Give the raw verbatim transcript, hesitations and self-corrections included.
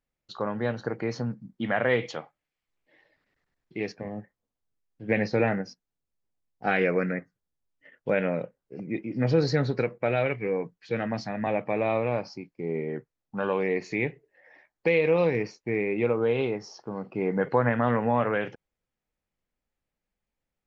Los colombianos creo que dicen, y me arrecho. Y es como, los venezolanos. Ah, ya, bueno. Bueno, y- y nosotros decimos otra palabra, pero suena más a mala palabra, así que no lo voy a decir. Pero este, yo lo veo y es como que me pone de mal humor ver